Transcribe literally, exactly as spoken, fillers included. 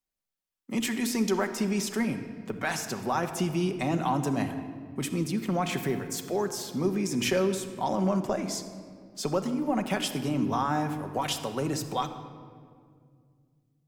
Introducing DirecTV Stream, the best of live T V and on-demand, which means you can watch your favorite sports, movies, and shows all in one place. So whether you want to catch the game live or watch the latest block...